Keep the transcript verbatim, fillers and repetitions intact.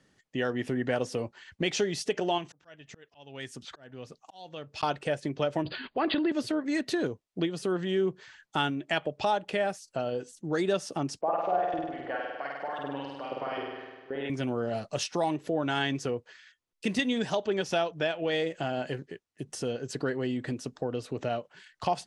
the R B three battle. So make sure you stick along for Pride Detroit all the way. Subscribe to us on all the podcasting platforms. Why don't you leave us a review too? Leave us a review on Apple Podcasts. Uh, rate us on Spotify. We've got by far the most Spotify ratings, and we're a, a strong four nine. So continue helping us out that way. Uh, it, it, it's a it's a great way you can support us without cost